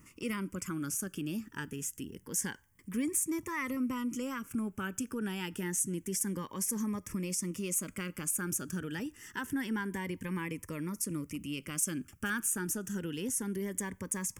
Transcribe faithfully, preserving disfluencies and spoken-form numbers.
Iran पठाउन सकिने आदेश दिएको छ। ग्रिन्स नेता एडम ब्यान्डले आफ्नो पार्टीको नयाँ ग्यास नीतिसँग असहमत हुने संघीय सरकारका सांसदहरूलाई आफ्नो इमानदारी प्रमाणित गर्न चुनौती दिएका छन्। पाँच सांसदहरूले सन् दुई हजार पचास